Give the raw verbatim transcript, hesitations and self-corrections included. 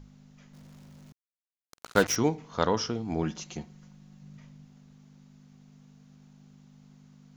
хочу хорошие мультики